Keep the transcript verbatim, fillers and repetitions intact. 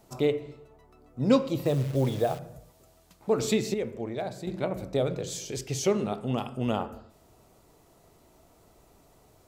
que no quizá en puridad, bueno, sí, sí, en puridad, sí, claro, efectivamente, es, es que son una, una, una